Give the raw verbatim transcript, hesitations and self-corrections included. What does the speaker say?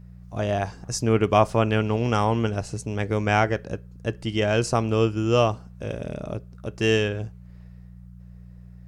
Og ja, altså nu er det bare for at nævne nogle navne, men altså sådan, man kan jo mærke, at, at, at de giver alle sammen noget videre, øh, og, og det,